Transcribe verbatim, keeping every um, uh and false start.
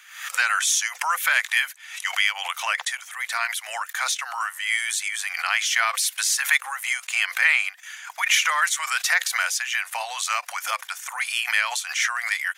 that are super effective. You'll be able to collect two to three times more customer reviews using a Nice Jobs specific review campaign, which starts with a text message and follows up with up to three emails, ensuring that your